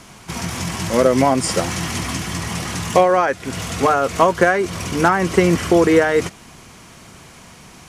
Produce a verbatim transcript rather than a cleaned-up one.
What a monster. Alright, well, okay, nineteen forty-eight.